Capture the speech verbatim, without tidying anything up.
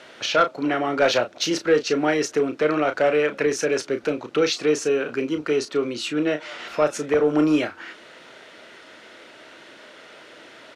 Așa cum ne-am angajat. cincisprezece mai este un termen la care trebuie să respectăm cu toți și trebuie să gândim că este o misiune față de România.